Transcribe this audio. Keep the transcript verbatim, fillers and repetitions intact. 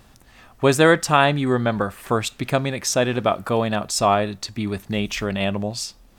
Was there a time you remember first becoming excited about going outside to be with nature and animals?